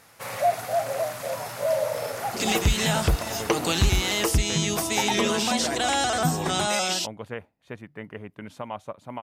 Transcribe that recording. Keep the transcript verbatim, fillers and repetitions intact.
Onko se, se sitten kehittynyt samassa, sama,